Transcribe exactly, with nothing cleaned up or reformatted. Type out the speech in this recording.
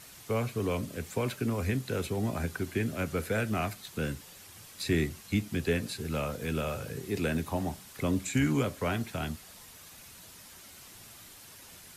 spørgsmål om, at folk skal nå at hente deres unger og have købt ind, og have været færdig med aftensmaden til Hit med Dans, eller, eller et eller andet kommer. klokken tyve er primetime.